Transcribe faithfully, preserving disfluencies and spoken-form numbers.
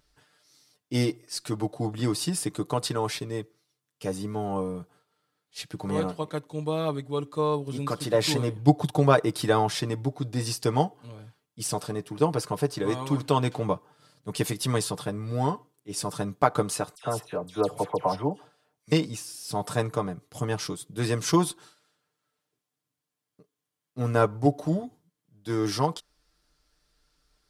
Et ce que beaucoup oublient aussi, c'est que quand il a enchaîné quasiment, euh, je ne sais plus combien... Ouais, trois quatre combats avec Volkov, quand il a enchaîné ouais. beaucoup de combats et qu'il a enchaîné beaucoup de désistements, ouais. il s'entraînait tout le temps parce qu'en fait, il avait ah, tout ouais. le temps des combats. Donc effectivement, il s'entraîne moins et il ne s'entraîne pas comme certains, c'est-à-dire deux à trois fois par jour, mais il s'entraîne quand même, première chose. Deuxième chose, on a beaucoup de gens qui